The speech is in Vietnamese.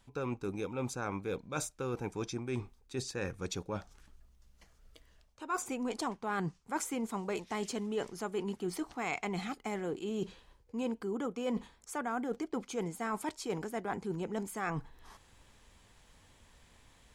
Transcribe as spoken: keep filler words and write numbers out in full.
Trung tâm thử nghiệm lâm sàng Viện Pasteur Thành phố Hồ Chí Minh chia sẻ vào chiều qua. Theo bác sĩ Nguyễn Trọng Toàn, vaccine phòng bệnh tay chân miệng do Viện Nghiên cứu Sức khỏe en hát rờ i nghiên cứu đầu tiên, sau đó được tiếp tục chuyển giao phát triển các giai đoạn thử nghiệm lâm sàng.